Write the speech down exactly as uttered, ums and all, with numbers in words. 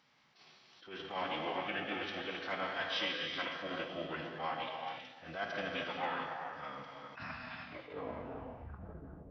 to his body. What we're going to do is we're going to cut out that shape and kind of fold it over his body. And that's going to be the arm. Um,